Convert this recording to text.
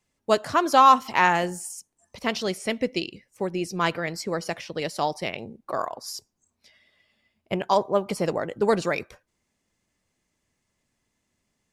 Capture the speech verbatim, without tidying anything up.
what comes off as potentially sympathy for these migrants who are sexually assaulting girls. And I'll, I'll say the word. The word is rape.